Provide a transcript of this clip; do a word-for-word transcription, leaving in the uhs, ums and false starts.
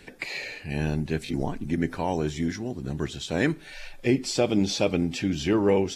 And if you want, you give me a call as usual. The number is the same, eight seven seven, two zero